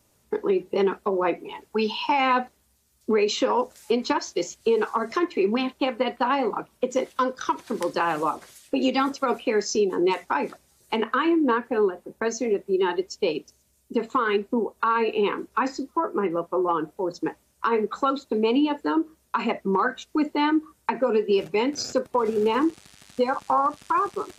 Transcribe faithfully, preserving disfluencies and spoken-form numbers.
been a, a white man. We have racial injustice in our country. We have to have that dialogue. It's an uncomfortable dialogue, but you don't throw kerosene on that fire. And I am not going to let the President of the United States define who I am. I support my local law enforcement. I'm close to many of them. I have marched with them. I go to the events supporting them. There are problems.